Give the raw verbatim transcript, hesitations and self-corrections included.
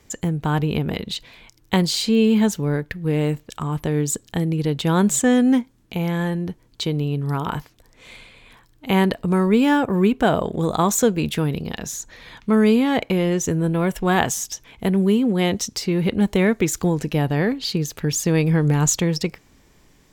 and body image. And she has worked with authors Anita Johnson and Janine Roth. And Maria Repo will also be joining us. Maria is in the Northwest, and we went to hypnotherapy school together. She's pursuing her master's degree